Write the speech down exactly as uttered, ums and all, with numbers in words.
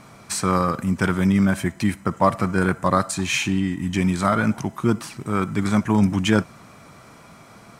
să intervenim efectiv pe partea de reparații și igienizare, întrucât, de exemplu, în buget